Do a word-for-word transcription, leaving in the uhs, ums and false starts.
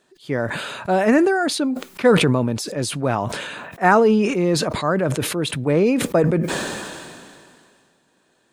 here. Uh, and then there are some character moments as well. Allie is a part of the first wave, but but